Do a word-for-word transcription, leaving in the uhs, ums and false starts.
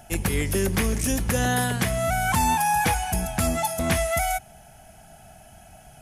கேடு முருகா